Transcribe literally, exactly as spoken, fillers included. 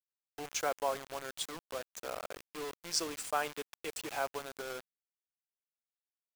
Trap Volume one or two, but uh, you'll easily find it if you have one of the